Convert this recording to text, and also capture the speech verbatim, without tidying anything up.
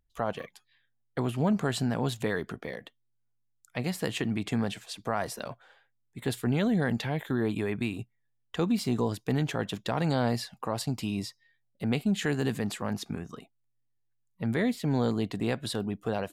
project. There was one person that was very prepared. I guess that shouldn't be too much of a surprise, though, because for nearly her entire career at U A B, Toby Siegel has been in charge of dotting I's, crossing T's, and making sure that events run smoothly. And very similarly to the episode we put out a